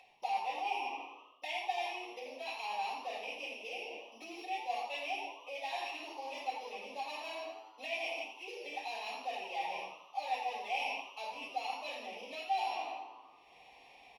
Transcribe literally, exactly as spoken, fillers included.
پاگل ہے، پینتالیس دن کا آرام کرنے کے لیے دوسرے ڈاکٹر نے علاج شروع ہونے پر تو نہیں کہا تھا؟ میں نے اکیس دن آرام کر لیا ہے، اور اگر میں ابھی کام پر نہیں لگا